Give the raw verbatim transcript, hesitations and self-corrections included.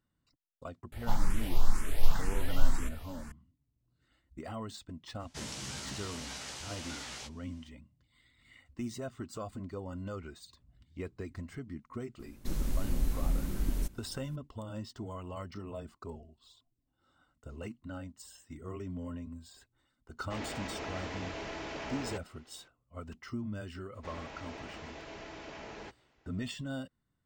Like preparing a meal or organizing a home. The hours spent chopping, stirring, tidying, arranging. These efforts often go unnoticed, yet they contribute greatly to the final product. The same applies to our larger life goals. The late nights, the early mornings, the constant striving, these efforts are the true measure of our accomplishment. The Mishnah